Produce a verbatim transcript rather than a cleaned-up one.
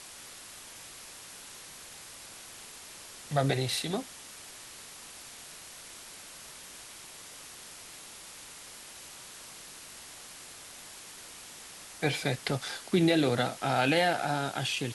Va benissimo. Perfetto. Quindi allora, ah, lei ha, ha scelto